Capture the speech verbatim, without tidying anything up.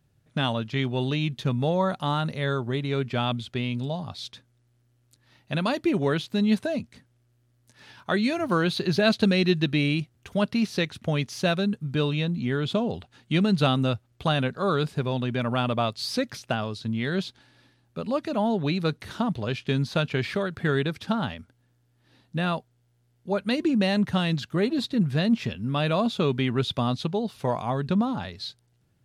Technology will lead to more on-air radio jobs being lost. And it might be worse than you think. Our universe is estimated to be twenty-six point seven billion years old. Humans on the planet Earth have only been around about six thousand years, but look at all we've accomplished in such a short period of time. Now, what may be mankind's greatest invention might also be responsible for our demise.